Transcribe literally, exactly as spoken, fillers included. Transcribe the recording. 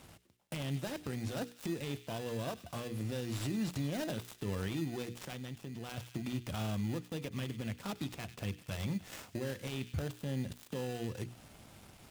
And that brings us to a follow-up of the Zooziana story, which I mentioned last week. Um, looks like it might have been a copycat type thing, where a person stole